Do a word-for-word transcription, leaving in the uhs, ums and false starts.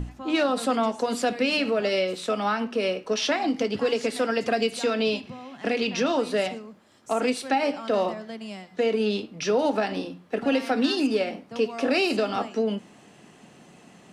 Io sono consapevole, sono anche cosciente di quelle che sono le tradizioni religiose. Ho rispetto per i giovani, per quelle famiglie che credono appunto